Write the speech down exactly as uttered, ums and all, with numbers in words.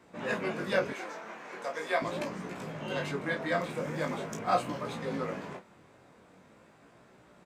Έχουμε παιδιά πίσω. Τα παιδιά μας. Την αξιοπρέπειά μας και τα παιδιά μας. Άσχημα πας στην καλή ώρα.